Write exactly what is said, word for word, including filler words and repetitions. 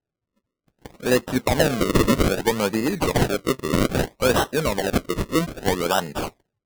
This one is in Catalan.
L'equipament de seguiment de mesures de repetir és una de les qüestions rellevants.